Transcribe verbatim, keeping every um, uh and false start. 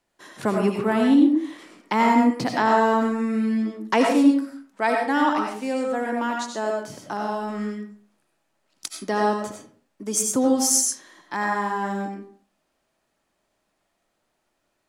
from Ukraine. And um, I think right now I feel very much that um, that these tools um,